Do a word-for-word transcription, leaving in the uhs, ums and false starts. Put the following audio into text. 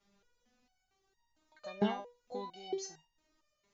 канал кулгеймса.